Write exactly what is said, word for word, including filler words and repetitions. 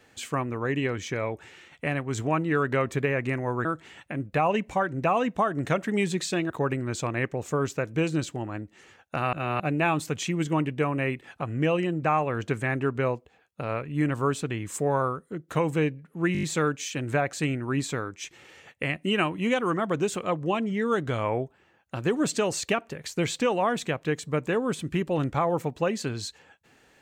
from the radio show. And it was one year ago today, again, where we're and Dolly Parton, Dolly Parton, country music singer, recording this on April first, that businesswoman uh, uh, announced that she was going to donate a million dollars to Vanderbilt uh, University for COVID research and vaccine research. And, you know, you got to remember this uh, one year ago, uh, there were still skeptics. There still are skeptics, but there were some people in powerful places